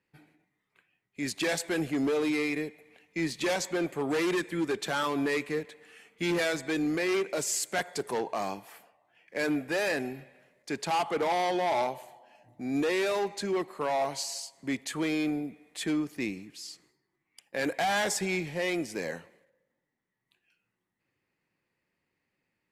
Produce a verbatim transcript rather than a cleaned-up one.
He's just been humiliated. He's just been paraded through the town naked. He has been made a spectacle of. And then, to top it all off, nailed to a cross between two thieves. And as he hangs there,